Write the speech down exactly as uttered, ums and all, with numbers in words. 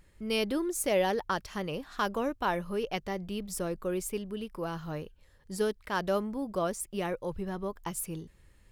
নেডুম চেৰাল আথানে সাগৰ পাৰ হৈ এটা দ্বীপ জয় কৰিছিল বুলি কোৱা হয়, য'ত কাদম্বু গছ ইয়াৰ অভিভাৱক আছিল।